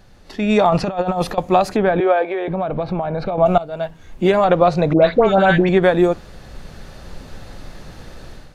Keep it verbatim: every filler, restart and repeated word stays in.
three answer आ जाना, उसका plus की वैल्यू आएगी, एक हमारे पास माइनस का वन आ जाना है, ये हमारे पास नेग्लेक्ट हो जाना, डी की वैल्यू